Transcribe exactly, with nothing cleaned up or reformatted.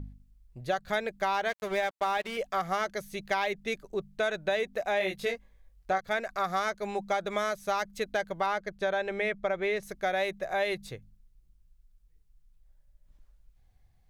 जखन कारक व्यापारी अहाँक सिकाइतिक उत्तर दैत अछि तखन अहाँक मुकदमा साक्ष्य तकबाक चरणमे प्रवेश करैत अछि।